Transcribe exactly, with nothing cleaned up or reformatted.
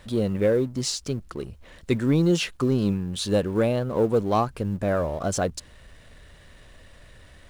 again very distinctly the greenish gleams that ran over lock and barrel as I